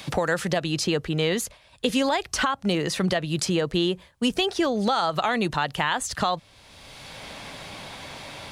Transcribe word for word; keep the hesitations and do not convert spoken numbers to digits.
Reporter for W T O P News. If you like top news from W T O P, we think you'll love our new podcast called